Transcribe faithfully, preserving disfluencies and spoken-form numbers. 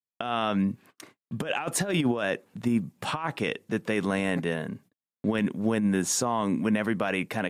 Um, but I'll tell you what, the pocket that they land in when when the song, when everybody kind of